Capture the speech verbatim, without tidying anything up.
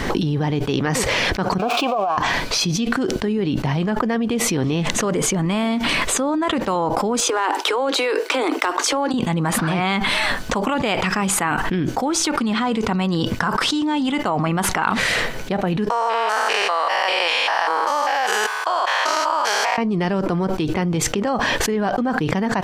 言われています。まあ、この規模は私塾というより大学並みですよね。そうですよね。そうなると講師は教授兼学長になりますね、はい、ところで高橋さん、うん、講師職に入るために学費がいると思いますか？やっぱいるになろうと思っていたんですけど、それはうまくいかなかっ